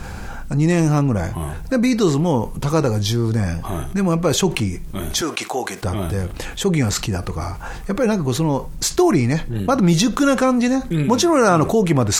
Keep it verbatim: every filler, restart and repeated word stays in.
にねんはんぐらい、はい、でビートルズもたかだかじゅうねん、はい、でもやっぱり初期、はい、中期後期ってあって、はい、初期が好きだとかやっぱりなんかこうそのストーリーね、うん、まだ未熟な感じね、うん、もちろんあの後期まで好